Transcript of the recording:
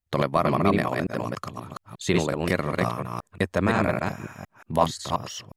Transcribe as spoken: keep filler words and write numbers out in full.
Ole varma, minä olen matkalla. Sinulle kerrotaan, että määrä vastaus